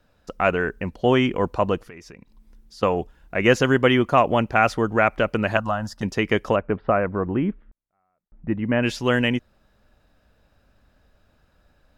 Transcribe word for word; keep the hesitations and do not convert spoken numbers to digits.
either employee or public facing. So I guess everybody who caught one Password wrapped up in the headlines can take a collective sigh of relief. Did you manage to learn anything?